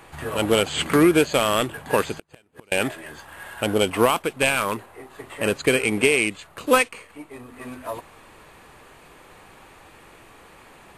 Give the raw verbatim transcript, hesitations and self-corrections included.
I'm going to screw this on. Of course, it's a ten foot end. I'm going to drop it down, and it's going to engage. Click!